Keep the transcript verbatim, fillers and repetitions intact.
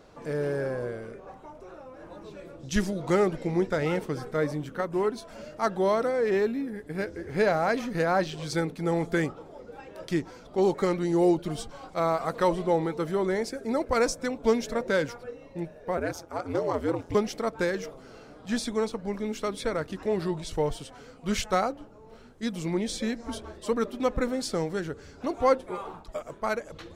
é, divulgando com muita ênfase tais indicadores, agora ele re, reage, reage dizendo que não tem, que colocando em outros a, a causa do aumento da violência, e não parece ter um plano estratégico. Parece não haver um plano estratégico de segurança pública no estado do Ceará, que conjugue esforços do Estado e dos municípios, sobretudo na prevenção. Veja, não pode...